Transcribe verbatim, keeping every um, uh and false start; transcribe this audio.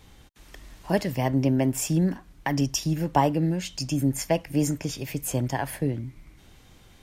Heute werden dem Benzin Additive beigemischt, die diesen Zweck wesentlich effizienter erfüllen.